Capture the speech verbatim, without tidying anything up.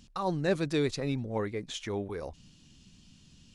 I'll never do it anymore against your will.